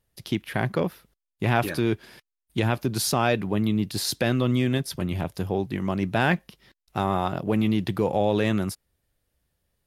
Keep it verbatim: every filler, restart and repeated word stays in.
to keep track of. You have yeah. to you have to decide when you need to spend on units, when you have to hold your money back, uh, when you need to go all in and